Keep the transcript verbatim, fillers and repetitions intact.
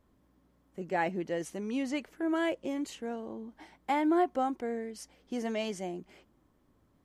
the guy who does the music for my intro and my bumpers. He's amazing.